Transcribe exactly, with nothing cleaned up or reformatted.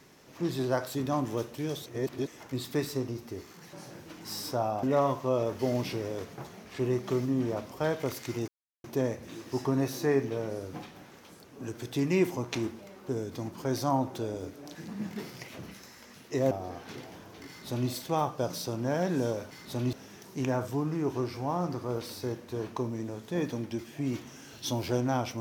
Plus des accidents de voiture, c'est une spécialité. Ça, alors, euh, bon, je, je l'ai connu après parce qu'il était... Vous connaissez le, le petit livre qui euh, donc présente euh, et à son histoire personnelle. Son, il a voulu rejoindre cette communauté, donc depuis son jeune âge.